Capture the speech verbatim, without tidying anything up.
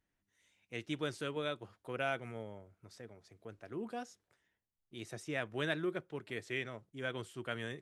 El tipo en su época co- cobraba como, no sé, como cincuenta lucas y se hacía buenas lucas porque, sí, no, iba con su camión,